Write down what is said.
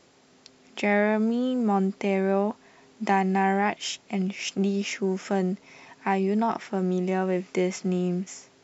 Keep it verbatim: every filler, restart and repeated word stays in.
Jeremy Monteiro Danaraj and Lee Shu Fen are you not familiar with these names